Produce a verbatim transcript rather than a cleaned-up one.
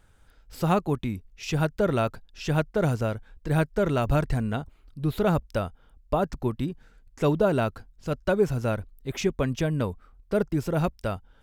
सहा कोटी शहात्तर लाख शहात्तर हजार त्र्याहत्तर लाभार्थ्यांना दुसरा हप्ता पाच कोटी चौदा लाख सत्तावीस हजार एकशे पंचाण्णऊ तर तिसरा हप्ता